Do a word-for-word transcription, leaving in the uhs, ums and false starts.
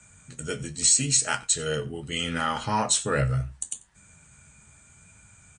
that the deceased actor will be in our hearts forever.